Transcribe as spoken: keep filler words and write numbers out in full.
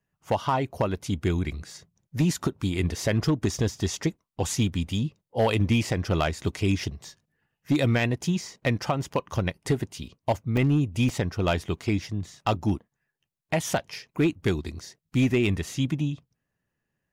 for high-quality buildings. These could be in the Central Business District or C B D or in decentralized locations. The amenities and transport connectivity of many decentralized locations are good. As such, great buildings, be they in the C B D,